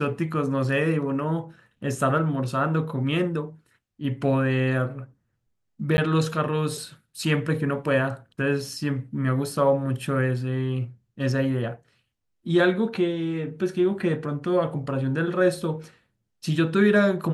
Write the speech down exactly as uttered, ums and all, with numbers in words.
exóticos, no sé, de uno estar almorzando, comiendo y poder ver los carros siempre que uno pueda. Entonces, siempre me ha gustado mucho ese, esa idea. Y algo que, pues que digo que de pronto a comparación del resto, si yo tuviera como